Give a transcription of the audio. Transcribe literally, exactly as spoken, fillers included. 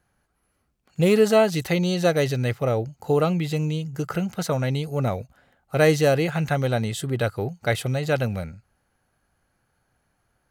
नैरोजा जिथाइनि जागायजेन्नायफोराव खौरां बिजोंनि गोख्रों फोसावनायनि उनाव रायजोआरि हान्था-मेलानि सुबिदाखौ गायसननाय जादोंमोन।